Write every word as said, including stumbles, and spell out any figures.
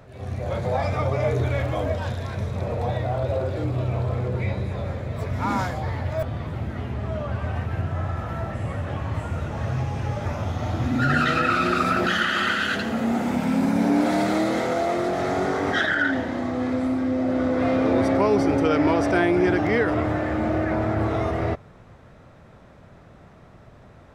Until that Mustang hit a gear.